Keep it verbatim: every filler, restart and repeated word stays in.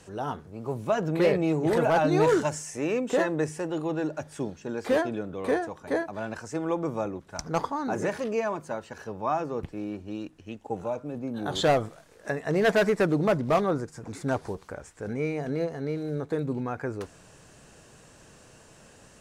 עולם. היא גובה דמי ניהול על נכסים שהם בסדר גודל עצום, של עשרה טריליון דולר לצורך העניין. אבל הנכסים לא בבעלותה. נכון. אז איך הגיע המצב שהחברה הזאת היא קובעת מדיניות? עכשיו, אני נתתי את הדוגמה, דיברנו על זה קצת לפני הפודקאסט. אני נותן דוגמה כזאת.